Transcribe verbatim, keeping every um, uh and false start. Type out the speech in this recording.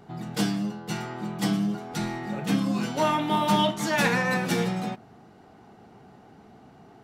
I'll do it one more time.